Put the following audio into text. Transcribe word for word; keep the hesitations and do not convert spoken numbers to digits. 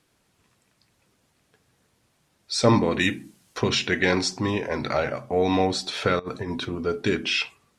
Somebody pushed against me and I almost fell into the ditch.